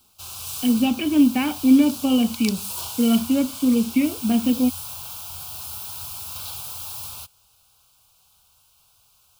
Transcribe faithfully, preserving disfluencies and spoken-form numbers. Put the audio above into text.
Es va presentar una apel·lació, però la seva absolució va ser